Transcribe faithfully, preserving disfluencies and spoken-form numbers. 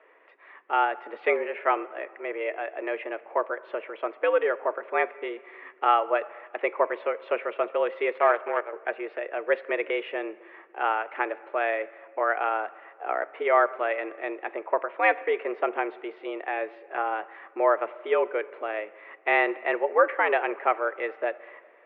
Uh, to distinguish it from uh, maybe a, a notion of corporate social responsibility or corporate philanthropy, uh, what I think corporate so social responsibility, C S R, is more of a, as you say, a risk mitigation uh, kind of play, or uh, or a P R play, and, and I think corporate philanthropy can sometimes be seen as uh, more of a feel-good play. And and what we're trying to uncover is that